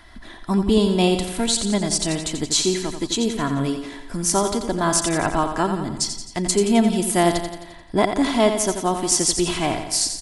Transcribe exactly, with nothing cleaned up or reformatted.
On being made First Minister to the chief of the Ji family, consulted the master about government, and to him he said, "Let the heads of offices be heads,